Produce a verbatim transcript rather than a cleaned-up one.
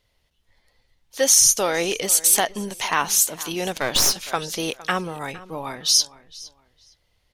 This story is set in the past of the universe from the Amorite Wars.